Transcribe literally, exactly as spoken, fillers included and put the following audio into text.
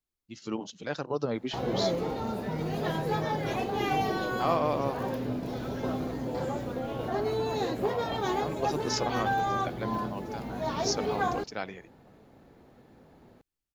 يجيب فلوس وفي الاخر برضه ما يجيبش فلوس. اه اه اه. انا انبسطت الصراحه بالافلام اللي انا قلتها معاك الصراحه وانت قلت لي عليها دي.